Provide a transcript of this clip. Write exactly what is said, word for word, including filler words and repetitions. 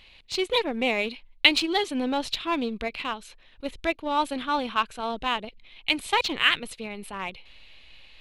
She's never married, and she lives in the most charming brick house, with brick walls and hollyhocks all about it, and such an atmosphere inside!